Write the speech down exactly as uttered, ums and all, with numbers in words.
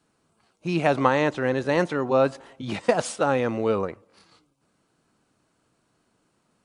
He has my answer, and his answer was, yes, I am willing.